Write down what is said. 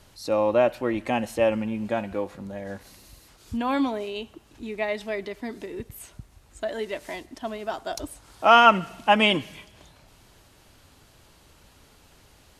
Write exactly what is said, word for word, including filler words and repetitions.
So that's where you kind of set them, and you can kind of go from there. Normally, you guys wear different boots, slightly different. Tell me about those. Um, I mean,